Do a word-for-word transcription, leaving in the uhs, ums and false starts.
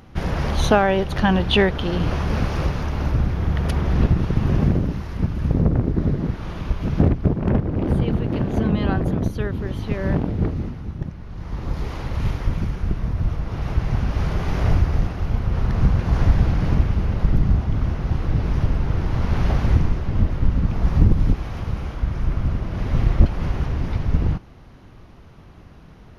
Sorry, it's kind of jerky. Let's see if we can zoom in on some surfers here.